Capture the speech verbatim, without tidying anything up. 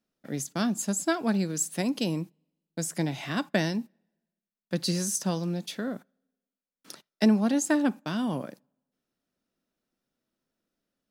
response. That's not what he was thinking was going to happen. But Jesus told him the truth. And what is that about?